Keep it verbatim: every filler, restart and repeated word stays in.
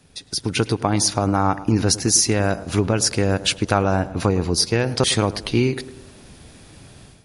z budżetu państwa na inwestycje w lubelskie szpitale wojewódzkie to środki,